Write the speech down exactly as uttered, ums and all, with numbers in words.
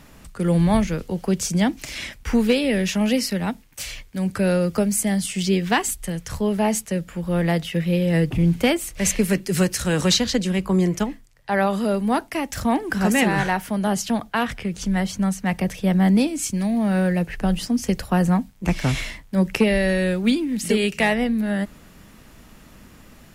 que l'on mange au quotidien pouvait changer cela. Donc, euh, comme c'est un sujet vaste, trop vaste pour euh, la durée euh, d'une thèse. Parce que votre, votre recherche a duré combien de temps ? Alors, euh, moi, quatre ans, grâce à la fondation ARC qui m'a financé ma quatrième année. Sinon, euh, la plupart du temps, c'est trois ans. D'accord. Donc, euh, oui, c'est Donc, quand même... Euh,